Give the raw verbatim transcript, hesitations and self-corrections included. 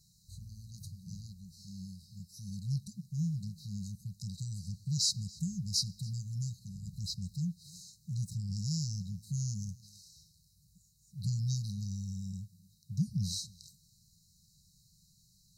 L'équipement qui pour quelqu'un le remplace maintenant, ben c'est Thomas Renoir qui le remplace maintenant. Il y travaillait depuis deux mille douze.